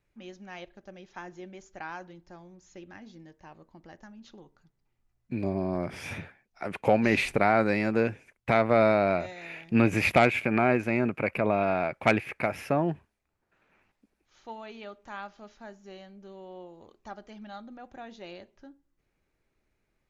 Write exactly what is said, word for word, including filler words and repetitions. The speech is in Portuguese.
Mesmo na época eu também fazia mestrado, então você imagina, eu tava completamente louca. Nossa, com o mestrado ainda, tava É, nos estágios finais ainda para aquela qualificação. foi, eu tava fazendo, tava terminando o meu projeto